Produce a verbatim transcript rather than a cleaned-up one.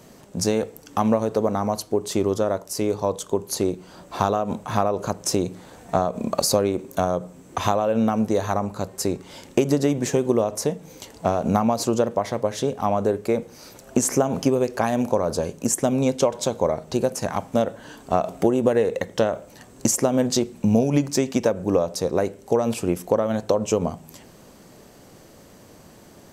যে আমরা হয়তো বা নামাজ পড়ছি, রোজা রাখছি, হজ করছি, হালাল হালাল খাচ্ছি, সরি হালালের নাম দিয়ে হারাম খাচ্ছি, এই যে যেই বিষয়গুলো আছে নামাজ রোজার পাশাপাশি আমাদেরকে ইসলাম কিভাবে কায়েম করা যায়, ইসলাম নিয়ে চর্চা করা, ঠিক আছে। আপনার পরিবারে একটা ইসলামের যে মৌলিক যেই কিতাবগুলো আছে লাইক কোরআন শরীফ, কোরআনের তর্জমা,